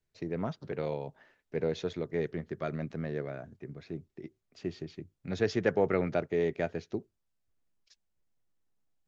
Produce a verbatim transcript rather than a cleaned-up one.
y demás, pero, pero eso es lo que principalmente me lleva el tiempo, sí. Sí, sí, sí. No sé si te puedo preguntar qué, qué haces tú.